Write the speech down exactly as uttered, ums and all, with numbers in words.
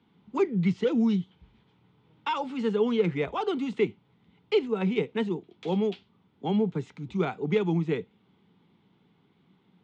What did say we? Our officers are only here. Why don't you stay? If you are here, that's one more, one more persecute you. Obi abo who say.